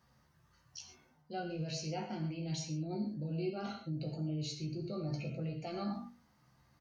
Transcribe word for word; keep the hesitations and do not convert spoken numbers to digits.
La Universidad Andina Simón Bolívar junto con el Instituto Metropolitano